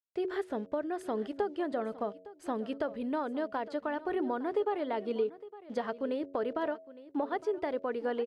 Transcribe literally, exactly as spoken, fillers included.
ତିଭା ସମ୍ପୂର୍ଣ୍ଣ ସଙ୍ଗୀତଜ୍ଞ ଜଣକ ସଙ୍ଗୀତ ଭିନ୍ନ ଅନ୍ୟ କାର୍ଯ୍ୟକଳାପରେ ମନ ଦେବାରେ ଲାଗିଲେ, ଯାହାକୁ ନେଇ ପରିବାର ମହାଚିନ୍ତାରେ ପଡ଼ିଗଲେ।